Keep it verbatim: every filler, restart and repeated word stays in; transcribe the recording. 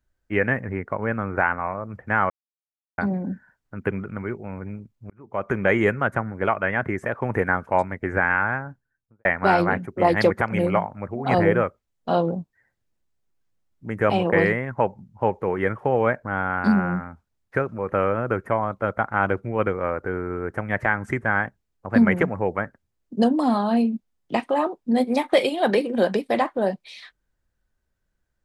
Yến ấy thì cậu biết là giá nó thế nào à? Ừ. Từng ví dụ ví dụ có từng đấy Yến mà trong một cái lọ đấy nhá thì sẽ không thể nào có mấy cái giá rẻ mà vài vài chục nghìn vài hay một chục trăm nghìn một nghìn. lọ một hũ như thế Ừ. được. Ừ. Bình thường một Eo ơi. cái hộp hộp tổ yến khô ấy Ừ. mà trước bố tớ được cho tớ tạ- à, được mua được ở từ trong Nha Trang ship ra ấy, nó phải mấy triệu Ừ. một hộp ấy. Đúng rồi, đắt lắm, nên nhắc tới Yến là biết là biết phải đắt rồi.